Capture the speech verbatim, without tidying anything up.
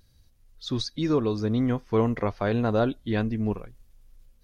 Sus ídolos de niño fueron Rafael Nadal y Andy Murray.